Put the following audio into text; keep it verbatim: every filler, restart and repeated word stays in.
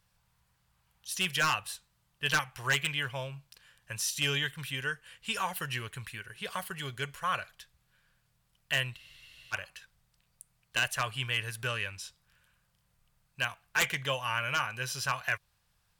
Steve Jobs did not break into your home and steal your computer. He offered you a computer. He offered you a good product. And he got it. That's how he made his billions. Now, I could go on and on. This is how every